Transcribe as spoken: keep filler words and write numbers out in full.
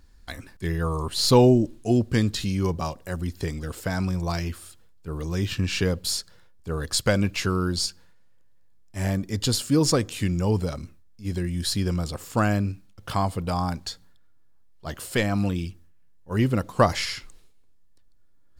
They are so open to you about everything, their family life, their relationships, their expenditures. And it just feels like you know them. Either you see them as a friend, a confidant, like family, or even a crush.